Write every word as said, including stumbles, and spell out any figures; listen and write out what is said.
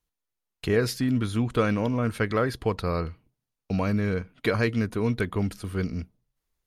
Kerstin besuchte ein Online-Vergleichsportal, um eine geeignete Unterkunft zu finden.